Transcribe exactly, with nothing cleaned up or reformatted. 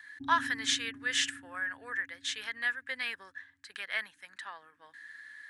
often as she had wished for and ordered it, she had never been able to get anything tolerable.